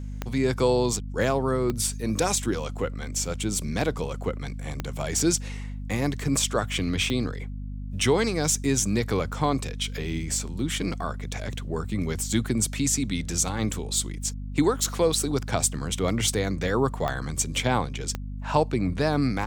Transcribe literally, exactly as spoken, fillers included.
vehicles, railroads, industrial equipment such as medical equipment and devices, and construction machinery. Joining us is Nikola Kontic, a solution architect working with Zuken's P C B design tool suites. He works closely with customers to understand their requirements and challenges, helping them